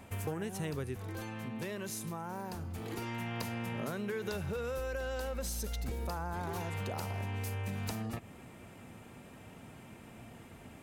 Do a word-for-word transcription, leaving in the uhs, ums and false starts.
पौने छह बजे Then a smile under the hood of a sixty-five Dodge.